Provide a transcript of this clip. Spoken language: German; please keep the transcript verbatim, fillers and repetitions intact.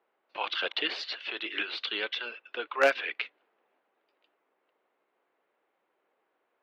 Porträtist für die Illustrierte The Graphic.